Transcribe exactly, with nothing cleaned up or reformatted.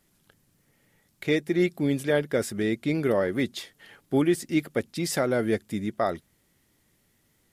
ਖੇਤਰੀ ਕੁਈਨਜ਼ਲੈਂਡ ਕਸਬੇ ਕਿੰਗਰੋਏ ਵਿੱਚ ਪੁਲਿਸ ਇੱਕ ਪੱਚੀ ਸਾਲਾ ਵਿਅਕਤੀ ਦੀ ਭਾਲ